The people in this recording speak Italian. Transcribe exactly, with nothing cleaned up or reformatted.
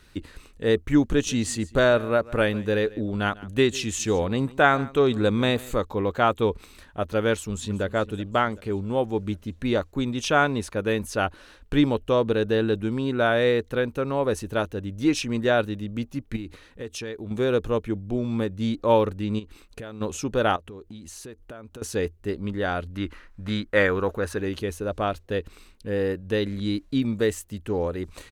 eh, più precisi per prendere una decisione. Intanto il M E F ha collocato attraverso un sindacato di banche un nuovo B T P a quindici anni, scadenza primo ottobre del duemilatrentanove. Si tratta di dieci miliardi di B T P e c'è un vero e proprio boom di ordini che hanno superato i settantasette miliardi di euro. Queste le richieste da parte eh, degli investitori.